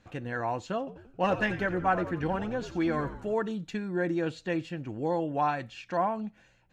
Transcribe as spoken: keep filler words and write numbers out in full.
in there also. Want to thank everybody for joining us. We are forty-two radio stations worldwide strong.